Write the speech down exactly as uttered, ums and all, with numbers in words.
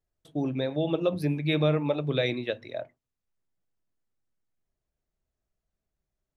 School में, वो मतलब जिंदगी भर मतलब भुलाई नहीं जाती यार।